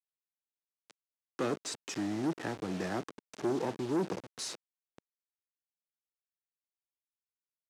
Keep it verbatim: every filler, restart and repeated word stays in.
But do you have a lab full of robots?